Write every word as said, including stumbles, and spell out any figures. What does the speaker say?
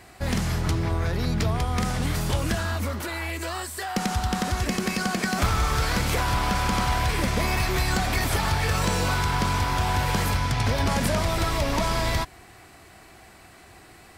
I'm already gone. We'll never be the same. Hitting me like a hurricane, hitting me like a tidal wave, and I don't know why.